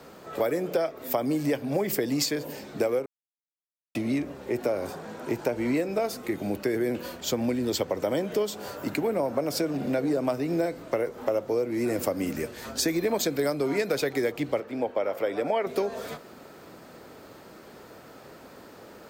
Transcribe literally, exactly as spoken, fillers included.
cuarenta familias muy felices de haber recibido estas, estas viviendas, que como ustedes ven son muy lindos apartamentos y que bueno, van a ser una vida más digna para, para poder vivir en familia. Seguiremos entregando viviendas, ya que de aquí partimos para Fraile Muerto.